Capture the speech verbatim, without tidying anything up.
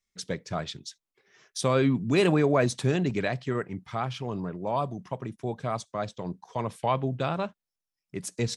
expectations. So where do we always turn to get accurate, impartial and reliable property forecasts based on quantifiable data? It's S